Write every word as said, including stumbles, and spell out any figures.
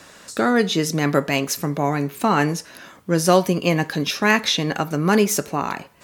discourages member banks from borrowing funds, resulting in a contraction of the money supply.